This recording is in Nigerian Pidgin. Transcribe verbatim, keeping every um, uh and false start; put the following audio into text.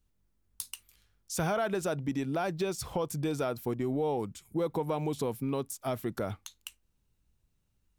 Sahara Desert be the largest hot desert for the world wey cover most of North Africa.